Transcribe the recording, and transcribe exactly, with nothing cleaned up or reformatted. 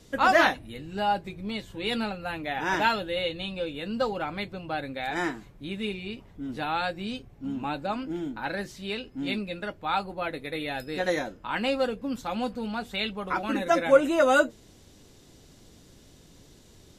எல்லாத்துக்குமே சுயநலம் தாங்க. அதாவது நீங்க எந்த ஒரு அமைப்பும் பாருங்க, இதில் ஜாதி மதம் அரசியல் என்கின்ற பாகுபாடு கிடையாது. அனைவருக்கும் சமத்துவமா செயல்படுவோம் கொள்கையை